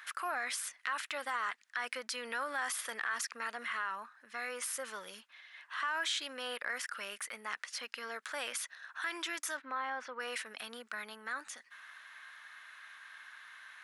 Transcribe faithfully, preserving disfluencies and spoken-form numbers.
Of course, after that, I could do no less than ask Madame How, very civilly, how she made earthquakes in that particular place, hundreds of miles away from any burning mountain.